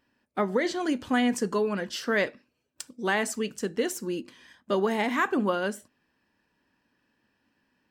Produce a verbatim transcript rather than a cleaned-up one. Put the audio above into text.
originally planned to go on a trip last week to this week, but what had happened was